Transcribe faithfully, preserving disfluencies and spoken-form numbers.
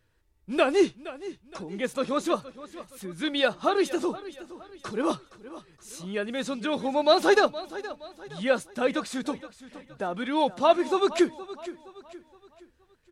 何？今月の表紙は鈴宮春日だぞ。これは新アニメーション情報も満載だ。ギアス大特集と ダブルオー パーフェクトブック。